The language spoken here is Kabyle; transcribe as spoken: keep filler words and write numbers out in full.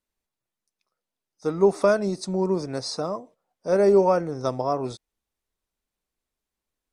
D llufan yettmuruden ass-a ara yuɣalen d amɣar uzekka.